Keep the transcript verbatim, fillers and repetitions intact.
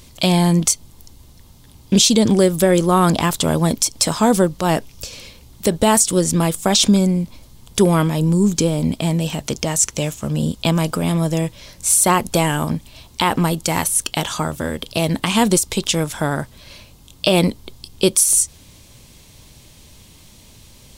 And she didn't live very long after I went to Harvard, but the best was my freshman dorm. I moved in, and they had the desk there for me, and my grandmother sat down at my desk at Harvard, and I have this picture of her, and it's